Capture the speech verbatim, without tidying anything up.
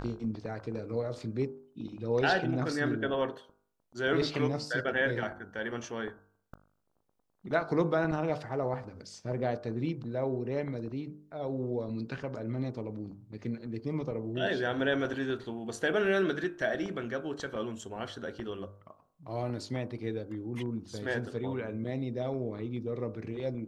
ساعتين بتاع كده، اللي هو يقعد في البيت اللي هو عادي يشحن ممكن يعمل كده نفسه. برضه، زي يورجن يشحن كلوب نفسه تقريبا هيرجع كده تقريبا شويه. لا كلوب بقى انا هرجع في حاله واحده بس، هرجع التدريب لو ريال مدريد او منتخب المانيا طلبوني، لكن الاثنين ما طيب يا طلبوهوش. عم ريال مدريد يطلبوه، بس تقريبا ريال مدريد تقريبا جابوا تشافي الونسو، ما اعرفش ده اكيد ولا لا. اه انا سمعت كده بيقولوا هيسيب سمعت فريقه الحوار ده. الالماني ده وهيجي يدرب الريال